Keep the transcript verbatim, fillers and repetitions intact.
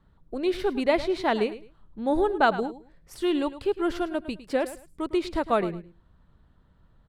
উনিশশো বিরাশি সালে মোহনবাবু শ্রী লক্ষ্মীপ্রসন্ন পিকচার্স প্রতিষ্ঠা করেন।